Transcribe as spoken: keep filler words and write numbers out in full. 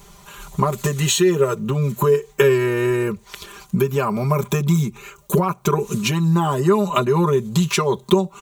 Martedì sera, dunque, eh, vediamo, martedì quattro gennaio alle ore diciotto